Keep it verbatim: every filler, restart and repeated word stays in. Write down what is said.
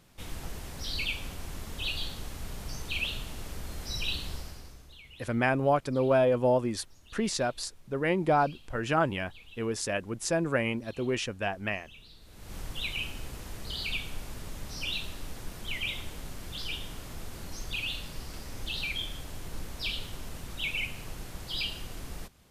If a man walked in the way of all these precepts, the rain god Parjanya, it was said, would send rain at the wish of that man.